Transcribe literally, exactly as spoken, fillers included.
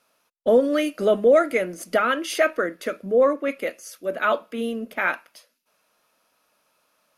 Only Glamorgan's Don Shepherd took more wickets without being capped.